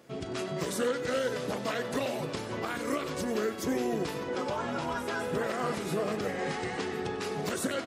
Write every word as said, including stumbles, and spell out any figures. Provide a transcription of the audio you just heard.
He said, hey, but my God, I run through and through. The one who was a I said,